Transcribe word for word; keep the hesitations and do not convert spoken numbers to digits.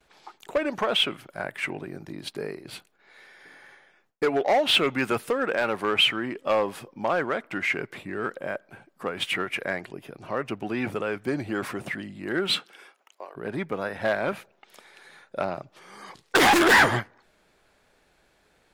Quite impressive, actually, in these days. It will also be the third anniversary of my rectorship here at Christ Church Anglican. Hard to believe that I've been here for three years already, but I have. Uh,